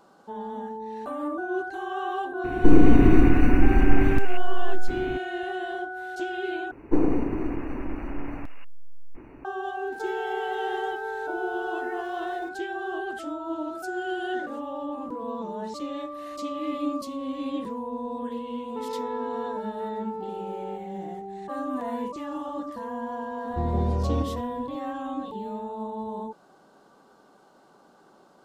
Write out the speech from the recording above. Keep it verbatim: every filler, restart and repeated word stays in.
今生良友。